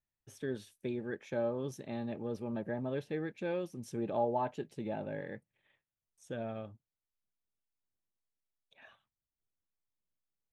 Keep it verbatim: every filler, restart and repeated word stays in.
sister's favorite shows, and it was one of my grandmother's favorite shows, and so we'd all watch it together. So, yeah.